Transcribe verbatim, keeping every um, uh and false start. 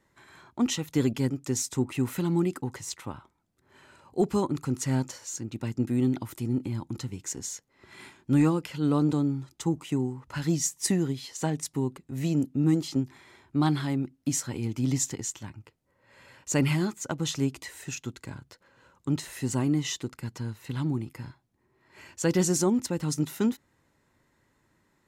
und Chefdirigent des Tokyo Philharmonic Orchestra. Oper und Konzert sind die beiden Bühnen, auf denen er unterwegs ist. New York, London, Tokio, Paris, Zürich, Salzburg, Wien, München, Mannheim, Israel, die Liste ist lang. Sein Herz aber schlägt für Stuttgart und für seine Stuttgarter Philharmoniker. Seit der Saison zweitausendfünf